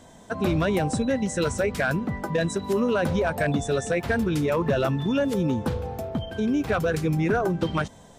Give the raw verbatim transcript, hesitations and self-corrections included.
lima yang sudah diselesaikan, dan sepuluh lagi akan diselesaikan beliau dalam bulan ini. Ini kabar gembira untuk masyarakat.